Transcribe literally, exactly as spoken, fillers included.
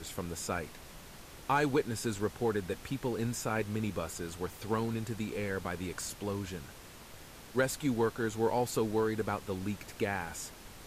from the site. Eyewitnesses reported that people inside minibuses were thrown into the air by the explosion. Rescue workers were also worried about the leaked gas.